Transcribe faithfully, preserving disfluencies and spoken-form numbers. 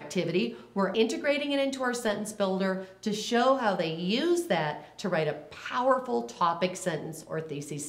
activity, we're integrating it into our sentence builder to show how they use that to write a powerful topic sentence or thesis